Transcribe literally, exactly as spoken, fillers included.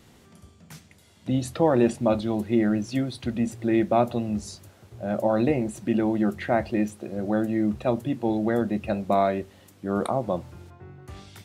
The store list module here is used to display buttons uh, or links below your track list uh, where you tell people where they can buy your album.